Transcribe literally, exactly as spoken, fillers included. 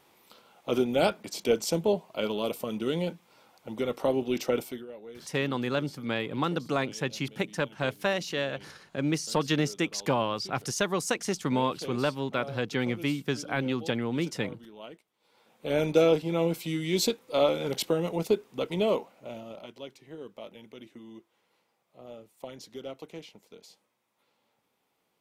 Other than that, it's dead simple. I had a lot of fun doing it. I'm going to probably try to figure out ways... On the eleventh of May, Amanda Blank said she's picked up her fair share of misogynistic scars after several sexist remarks were levelled at her during Aviva's annual general meeting. And, uh, you know, if you use it uh, and experiment with it, let me know. Uh, I'd like to hear about anybody who uh, finds a good application for this.